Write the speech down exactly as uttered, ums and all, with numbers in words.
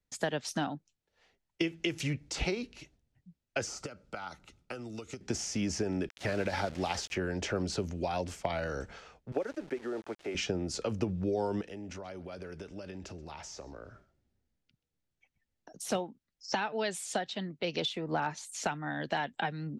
instead of snow. If, if you take a step back and look at the season that Canada had last year in terms of wildfire, what are the bigger implications of the warm and dry weather that led into last summer? So that was such a big issue last summer that I'm